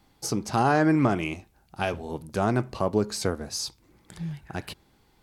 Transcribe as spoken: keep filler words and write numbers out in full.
some time and money, I will have done a public service. Oh my God. I can't